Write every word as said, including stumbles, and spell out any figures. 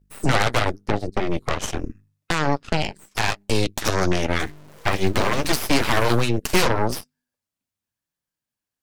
No, I got, there's a tiny question. Oh, please. At a Terminator, are you going to see Halloween Kills